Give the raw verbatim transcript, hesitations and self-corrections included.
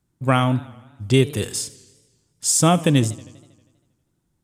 Brown did this. Something is